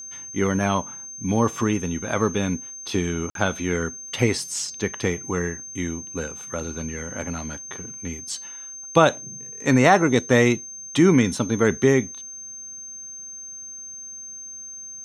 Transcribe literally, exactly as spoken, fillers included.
You are now more free than you've ever been to have your tastes dictate where you live rather than your economic needs. But in the aggregate, they do mean something very big.